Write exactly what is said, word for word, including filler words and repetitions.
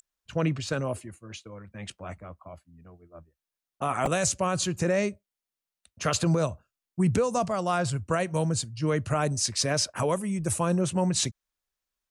twenty percent off your first order. Thanks, Blackout Coffee. You know we love you. Uh, our last sponsor today, Trust and Will. We build up our lives with bright moments of joy, pride, and success. However you define those moments,